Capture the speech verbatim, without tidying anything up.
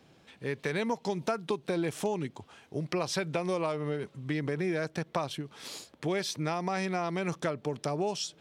Eh, tenemos contacto telefónico. Un placer dando la bienvenida a este espacio. Pues nada más y nada menos que al portavoz